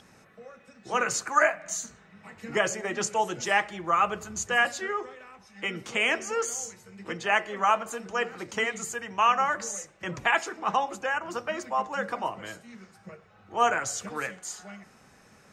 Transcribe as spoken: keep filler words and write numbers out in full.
What a script! You guys see they just stole the Jackie Robinson statue in Kansas when Jackie Robinson played for the Kansas City Monarchs and Patrick Mahomes' dad was a baseball player? Come on, man. What a script.